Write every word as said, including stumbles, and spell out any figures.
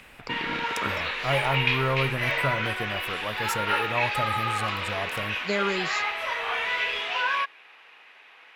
I, I'm really going to try to make an effort. Like I said, it, it all kind of hinges on the job thing. There is